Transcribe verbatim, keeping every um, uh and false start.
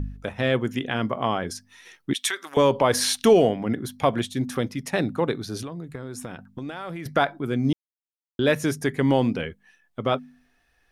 The Hare with the Amber Eyes, which took the world by storm when it was published in twenty ten. God, it was as long ago as that. Well, now he's back with a new Letters to Commando about